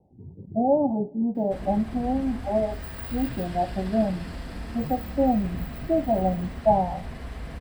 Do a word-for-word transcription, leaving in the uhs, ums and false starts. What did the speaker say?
Air was either entering or escaping at the rim with a thin, sizzling fast.